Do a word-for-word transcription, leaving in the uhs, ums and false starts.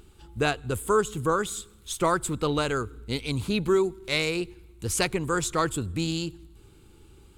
that the first verse starts with the letter, in, in Hebrew, A. The second verse starts with B.